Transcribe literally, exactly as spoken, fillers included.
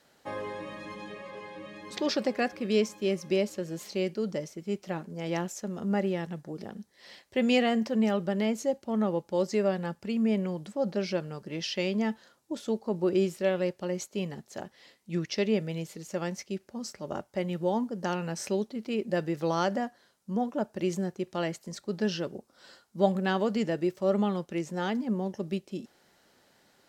Slušate kratke vijesti S B S-a za srijedu desetog travnja. Ja sam Marijana Buljan. Premijer Anthony Albanese ponovo poziva na primjenu dvodržavnog rješenja u sukobu Izraela i Palestinaca. Jučer je ministrica vanjskih poslova Penny Wong dala naslutiti da bi vlada mogla priznati palestinsku državu. Wong navodi da bi formalno priznanje moglo biti